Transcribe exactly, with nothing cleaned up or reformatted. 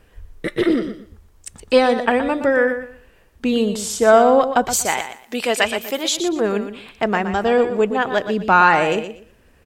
And I remember being so upset because I had finished New Moon and my mother would not let me buy